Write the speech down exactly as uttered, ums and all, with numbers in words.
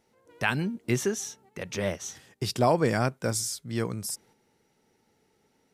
dann ist es der Jazz. Ich glaube ja, dass wir uns